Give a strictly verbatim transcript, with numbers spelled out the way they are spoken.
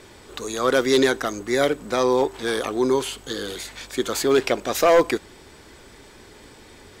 Y ahora viene a cambiar, dado eh, algunas eh, situaciones que han pasado, que